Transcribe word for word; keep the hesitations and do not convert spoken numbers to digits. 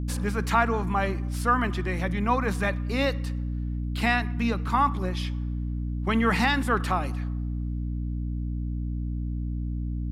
This is the title of my sermon today. Have you noticed that it can't be accomplished when your hands are tied?